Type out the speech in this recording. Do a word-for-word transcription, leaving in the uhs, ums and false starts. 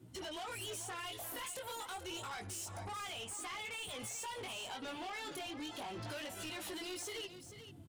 to the Lower East Side Festival of the Arts, Friday, Saturday, and Sunday of Memorial Day weekend. Go to Theater for the New City.